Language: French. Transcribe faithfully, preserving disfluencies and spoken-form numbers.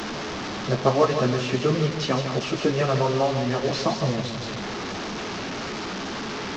La parole est à Monsieur Dominique Tian pour soutenir l'amendement numéro cent onze.